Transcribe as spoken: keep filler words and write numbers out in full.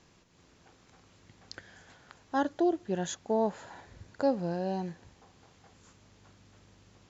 артур пирожков квн